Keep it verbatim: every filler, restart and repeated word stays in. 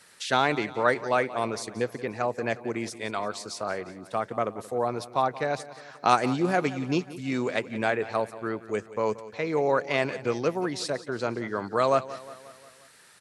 shined a bright light on the significant health inequities in our society. We've talked about it before on this podcast, uh, and you have a unique view at United Health Group with both payor and delivery sectors under your umbrella.